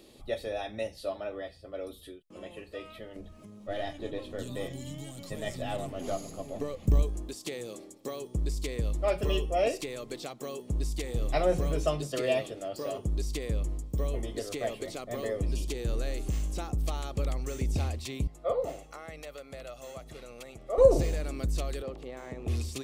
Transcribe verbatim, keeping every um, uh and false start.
yesterday that I missed, so I'm gonna react to some of those too. So make sure to stay tuned right after this first bit. The next hour, I'm gonna drop a couple. Bro, broke the scale, broke the scale. Go on to me, right? Scale, bitch, I broke the scale. I don't listen to the song, just the reaction though, so. The scale, broke the scale, bitch, I broke the scale. Hey, top five, but I'm really top G. Oh. I ain't never met a hoe I couldn't link. Oh. Say that I'm a target, okay, I ain't losing sleep.